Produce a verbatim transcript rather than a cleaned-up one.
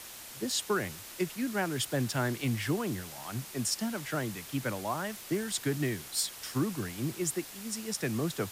This spring, if you'd rather spend time enjoying your lawn instead of trying to keep it alive, there's good news. TruGreen is the easiest and most affordable